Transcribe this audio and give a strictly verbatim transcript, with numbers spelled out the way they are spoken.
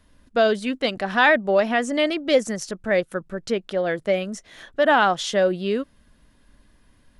Suppose you think a hired boy hasn't any business to pray for particular things, but I'll show you.